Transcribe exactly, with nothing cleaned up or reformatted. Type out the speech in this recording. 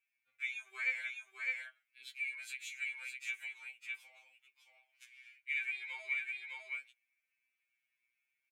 Beware, beware, this game is extremely difficult to call. Any moment, any moment.